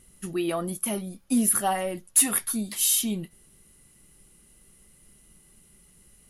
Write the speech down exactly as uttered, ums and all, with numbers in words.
joué en Italie, Israël, Turquie, Chine.